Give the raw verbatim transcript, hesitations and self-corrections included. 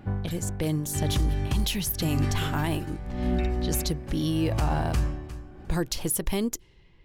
it has been such an interesting time just to be a participant